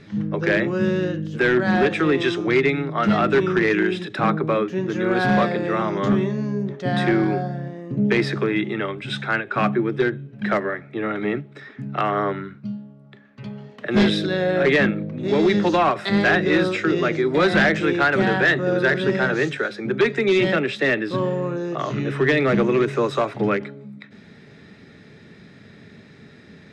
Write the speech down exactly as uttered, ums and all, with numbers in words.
Okay? They're literally just waiting on other creators to talk about the newest fucking drama to basically, you know, just kind of copy what they're covering. You know what I mean? Um, and there's, again, what we pulled off, that is true. Like, it was actually kind of an event. It was actually kind of interesting. The big thing you need to understand is, um, if we're getting, like, a little bit philosophical, like,